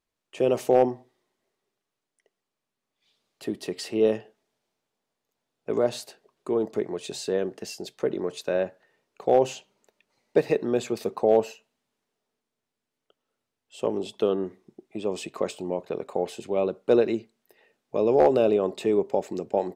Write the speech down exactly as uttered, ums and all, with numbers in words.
Turner form, two ticks here, the rest going pretty much the same, distance pretty much there. Course, bit hit and miss with the course. Someone's done, he's obviously question marked at the course as well. Ability, well they're all nearly on two apart from the bottom